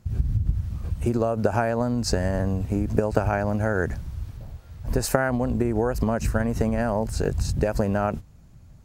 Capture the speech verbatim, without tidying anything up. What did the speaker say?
he loved the highlands, and he built a highland herd. This farm wouldn't be worth much for anything else. It's definitely not